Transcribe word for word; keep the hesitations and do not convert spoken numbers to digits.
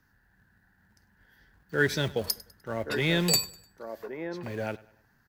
Very simple. Drop Very it in. Simple. Drop it in. It's made out of